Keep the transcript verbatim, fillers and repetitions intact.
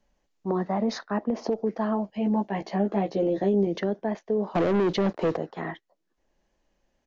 مادرش قبل سقوط هواپیما بچه رو در جلیقه نجات بسته و حالا نجات پیدا کرد.